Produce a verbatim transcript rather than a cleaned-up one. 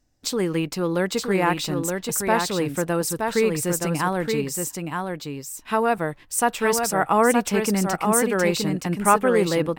Actually lead to allergic reactions, allergic especially reactions, for those with pre-existing allergies. pre-existing allergies. However, such risks However, are already taken into consideration and properly labeled